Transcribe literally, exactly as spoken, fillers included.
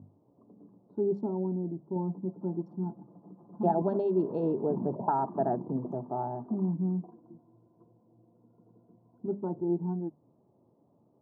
So you saw one eighty-four, looks like it's not. Yeah, one eighty-eight was the top that I've seen so far. Mm-hmm. Looks like eight hundred.